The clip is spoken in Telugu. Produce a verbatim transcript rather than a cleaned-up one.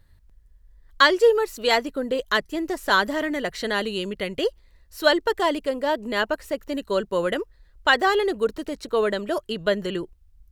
అల్జీమర్స్ వ్యాధికుండే అత్యంత సాధారణ లక్షణాలు ఏమిటంటే స్వల్పకాలికంగా జ్ఞాపకశక్తిని కోల్పోవడం, పదాలను గుర్తు తెచ్చుకోవడంలో ఇబ్బందులు.